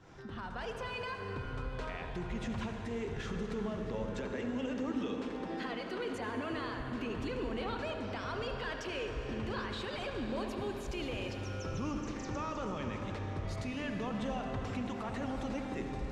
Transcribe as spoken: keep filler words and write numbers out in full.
ভাবাই যায় না। এত কিছু থাকতে শুধু তোমার দরজাটাই মনে ধরলো? আরে তুমি জানো না, দেখলে মনে হবে দামি কাঠে, কিন্তু আসলে মজবুত স্টিলের। তা আবার হয় নাকি? স্টিলের দরজা কিন্তু কাঠের মতো দেখতে।